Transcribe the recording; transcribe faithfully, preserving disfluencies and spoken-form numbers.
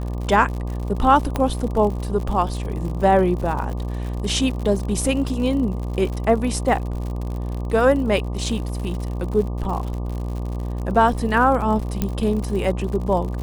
Jack, the path across the bog to the pasture is very bad. The sheep does be sinking in it every step. Go and make the sheep's feet a good path. About an hour after he came to the edge of the bog,